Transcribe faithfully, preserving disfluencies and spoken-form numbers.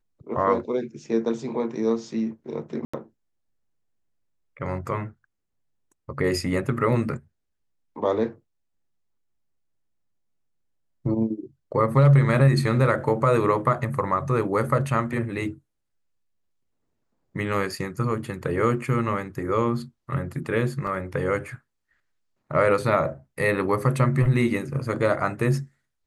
Pero fue del Wow, cuarenta y siete al cincuenta y dos, sí, no estoy mal. qué montón. Ok, siguiente pregunta. ¿Vale? Uh, ¿Cuál fue la primera edición de la Copa de Europa en formato de UEFA Champions League? mil novecientos ochenta y ocho, noventa y dos, noventa y tres, noventa y ocho. A ver, o sea, el UEFA Champions League, o sea que antes